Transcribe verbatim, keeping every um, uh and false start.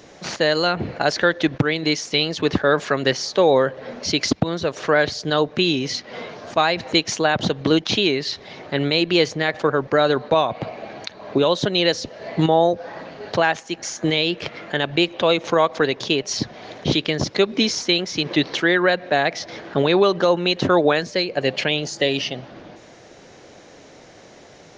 Stella, ask her to bring these things with her from the store: six spoons of fresh snow peas, five thick slabs of blue cheese, and maybe a snack for her brother Bob. We also need a small plastic snake and a big toy frog for the kids. She can scoop these things into three red bags, and we will go meet her Wednesday at the train station.